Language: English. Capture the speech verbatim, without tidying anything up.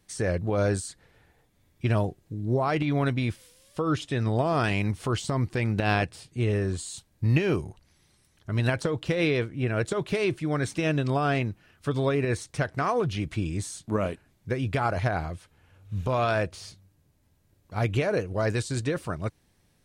said was, you know, why do you want to be first in line for something that is new? I mean, that's okay if, you know, it's okay if you want to stand in line for the latest technology piece. Right. That you got to have. But I get it, why this is different. Let's